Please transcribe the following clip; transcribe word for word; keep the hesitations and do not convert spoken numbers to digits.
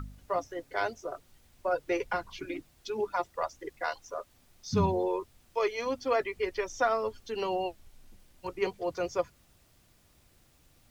prostate cancer, but they actually do have prostate cancer. So mm-hmm. for you to educate yourself, to know the importance of